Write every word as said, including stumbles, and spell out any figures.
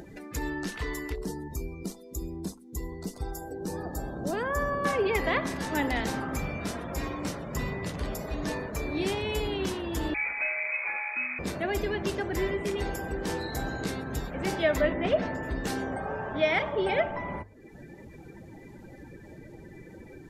Wah, iya dah. Mana? Yeay. Coba-coba kita berdiri sini. Is it your birthday? Yeah, here.